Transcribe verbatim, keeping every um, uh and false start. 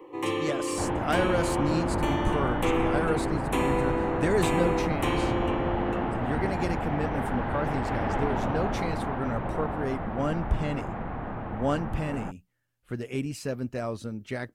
Yes, the I R S needs to be purged. The I R S needs to be purged. There is no chance. You're going to get a commitment from McCarthy and these guys. There is no chance we're going to appropriate one penny, one penny for the eighty-seven thousand Jack